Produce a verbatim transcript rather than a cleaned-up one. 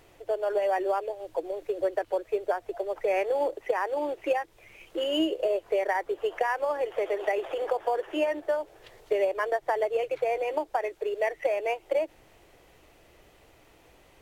Nosotros no lo evaluamos como un cincuenta por ciento, así como se, se anuncia, y este, ratificamos el setenta y cinco por ciento de demanda salarial que tenemos para el primer semestre